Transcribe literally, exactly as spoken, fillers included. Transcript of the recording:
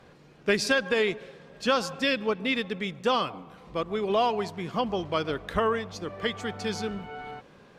They said they just did what needed to be done, but we will always be humbled by their courage, their patriotism,